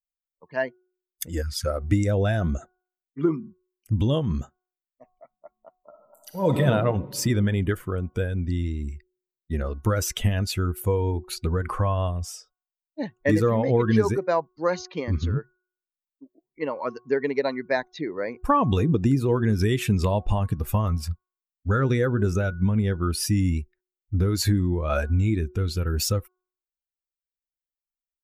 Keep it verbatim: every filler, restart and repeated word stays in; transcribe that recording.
Okay? Yes, uh, B L M. Bloom. Bloom. Well, again, I don't see them any different than the, you know, breast cancer folks, the Red Cross. Yeah. And These if are you all make organiza- a joke about breast cancer, mm-hmm. you know, they're going to get on your back too, right? Probably, but these organizations all pocket the funds. Rarely ever does that money ever see those who uh, need it, those that are suffering.